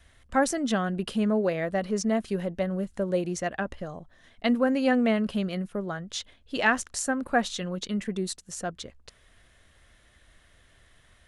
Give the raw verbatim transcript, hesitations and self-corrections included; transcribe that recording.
Parson John became aware that his nephew had been with the ladies at Uphill, and when the young man came in for lunch, he asked some question which introduced the subject.